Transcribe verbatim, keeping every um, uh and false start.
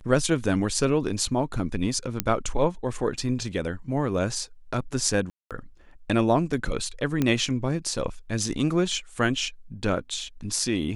The rest of them were settled in small companies of about twelve or fourteen together, more or less, up the said river, and along the coast, every nation by itself, as the English, French, Dutch, and sea,